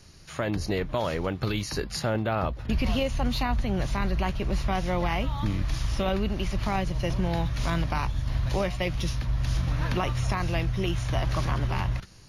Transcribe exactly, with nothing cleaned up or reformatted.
friends nearby when police turned up. You could hear some shouting that sounded like it was further away, mm. so I wouldn't be surprised if there's more round the back, or if they've just, like, standalone police that have gone round the back.